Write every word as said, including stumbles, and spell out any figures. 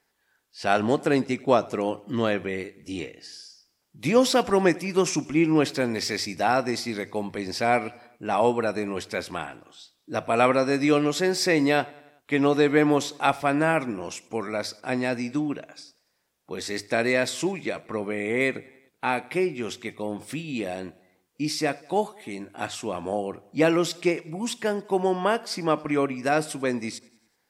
Salmo treinta y cuatro, nueve, diez. Dios ha prometido suplir nuestras necesidades y recompensar la obra de nuestras manos. La palabra de Dios nos enseña que no debemos afanarnos por las añadiduras, pues es tarea suya proveer a aquellos que confían y se acogen a su amor y a los que buscan como máxima prioridad su bendición.